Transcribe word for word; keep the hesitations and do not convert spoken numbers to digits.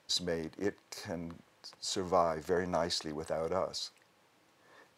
is made, it can survive very nicely without us.